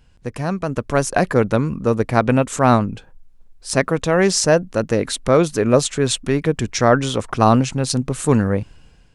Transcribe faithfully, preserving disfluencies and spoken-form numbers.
The camp and the press echoed them, though the cabinet frowned. Secretaries said that they exposed the illustrious speaker to charges of clownishness and buffoonery.